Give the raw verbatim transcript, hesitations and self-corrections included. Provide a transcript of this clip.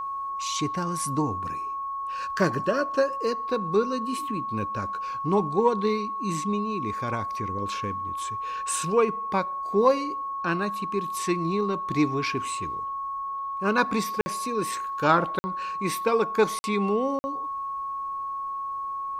считалась доброй. Когда-то это было действительно так, но годы изменили характер волшебницы. Свой покой она теперь ценила превыше всего. Она пристрастилась к картам и стала ко всему